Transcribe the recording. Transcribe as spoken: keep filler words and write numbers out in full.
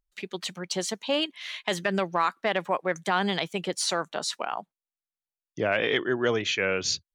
people to participate has been the rock bed of what we've done. And I think it's served us well. Yeah, it, it really shows.